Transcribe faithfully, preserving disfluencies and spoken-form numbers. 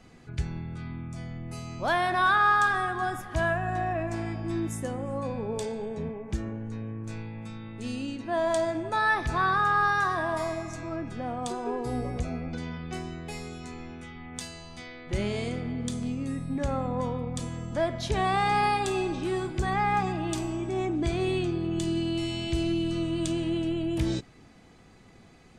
When I was hurting so, even my highs were low, then you'd know the change you've made in me.